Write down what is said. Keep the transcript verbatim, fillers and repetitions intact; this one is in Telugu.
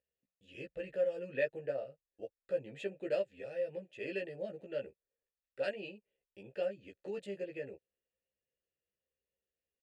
ఏ పరికరాలు లేకుండా ఒక్క నిమిషం కూడా వ్యాయామం చేయలేనేమో అనుకున్నాను, కానీ ఇంకా ఎక్కువ చేయగలిగాను.